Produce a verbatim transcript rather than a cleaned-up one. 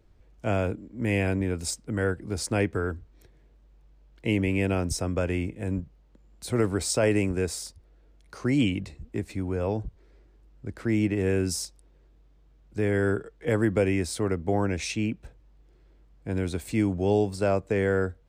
uh, man, you know, the American, the sniper aiming in on somebody and sort of reciting this creed, if you will. The creed is there, everybody is sort of born a sheep, and there's a few wolves out there,